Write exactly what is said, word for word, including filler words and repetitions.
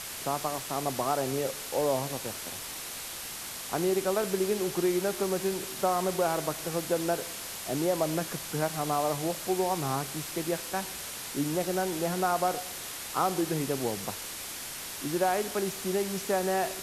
Dağıstan'da bağır emi olağa satıyorlar. Amerikalılar bilgin Ukrayna kömötün dağını bu arbakta hocamlar emiye manna kıttılar hanalara huok buluğan hakiske diyekta. İnnekenen ne hanabar an duydu hide bu olba. İsrail Palestina yüz sene